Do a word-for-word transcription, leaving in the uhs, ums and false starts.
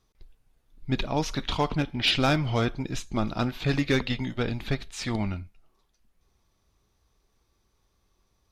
Mit ausgetrockneten Schleimhäuten ist man anfälliger gegenüber Infektionen.